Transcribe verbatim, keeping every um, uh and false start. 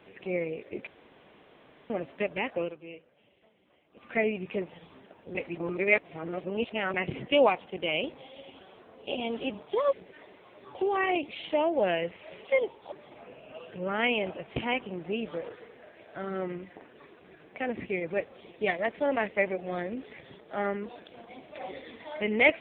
scary. It's, I want to step back a little bit. It's crazy because maybe when we were on Rosalie now, and I still watch today, and it does quite show us lions attacking zebras. Um, kind of scary, but yeah, that's one of my favorite ones. Um, the next